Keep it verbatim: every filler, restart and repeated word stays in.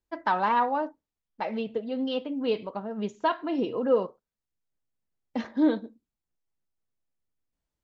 Cái tào lao á, tại vì tự dưng nghe tiếng Việt mà còn phải Việt sub mới hiểu được.